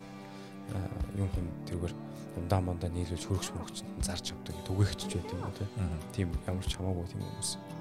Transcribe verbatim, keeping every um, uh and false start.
юм хүн тэргээр ундаа мандаа нийлүүлж хөрөгч мөрөгч зарж авдаг түгээгч ч байт юм уу тийм ямар ч хамаагүй тийм хүмүүс